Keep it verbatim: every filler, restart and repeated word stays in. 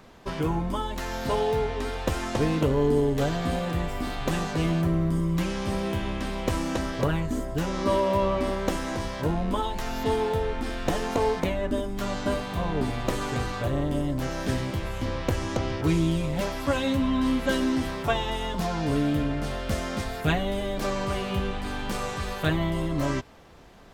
Show my soul with all that is within me. Bless the Lord, oh my soul, and forget another all the benefits. We have friends and family, family, family.